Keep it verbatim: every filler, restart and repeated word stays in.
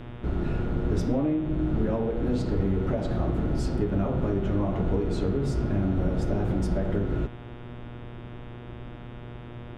This morning, we all witnessed a press conference given out by the Toronto Police Service and uh, Staff Inspector